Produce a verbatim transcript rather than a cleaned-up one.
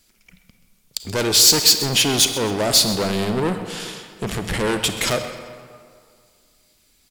that is six inches or less in diameter and prepared to cut